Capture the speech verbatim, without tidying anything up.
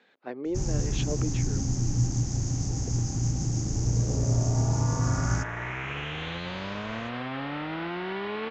I mean that it shall be true.